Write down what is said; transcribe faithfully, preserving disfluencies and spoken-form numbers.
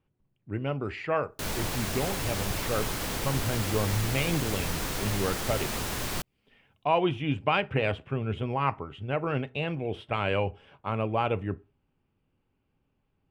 Remember, sharp. If you don't have them sharp, sometimes you're mangling when you are cutting. Always use bypass pruners and loppers. Never an anvil style on a lot of your